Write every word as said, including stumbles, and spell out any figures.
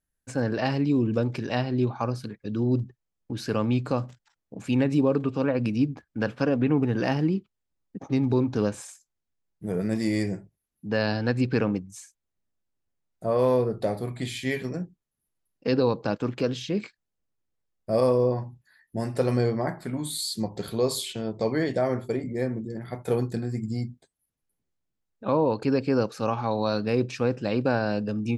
مثلا الأهلي والبنك الأهلي وحرس الحدود وسيراميكا، وفي نادي برضو طالع جديد، ده الفرق بينه وبين الأهلي اتنين بونت بس. ده نادي ايه ده؟ ده نادي بيراميدز. اه، ده بتاع تركي الشيخ ده. ايه ده، هو بتاع تركي آل الشيخ؟ اه، ما انت لما يبقى معاك فلوس ما بتخلصش طبيعي تعمل فريق جامد يعني، حتى لو انت نادي جديد. اه كده كده بصراحة هو جايب شوية لعيبة جامدين